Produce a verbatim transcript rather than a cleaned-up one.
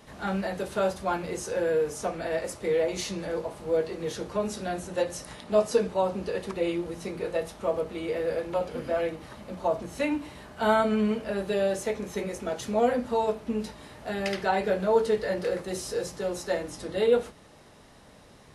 Um, and the first one is uh, some uh, aspiration uh, of word initial consonants. That's not so important uh, today. We think uh, that's probably uh, not a very important thing. Um, uh, the second thing is much more important. Uh, Geiger noted, and uh, this uh, still stands today, of